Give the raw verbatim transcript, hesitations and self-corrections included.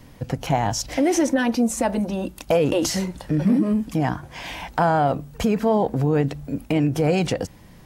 with the cast. And this is nineteen seventy-eight. Mm-hmm. Mm-hmm. Yeah. Uh, people would engage us.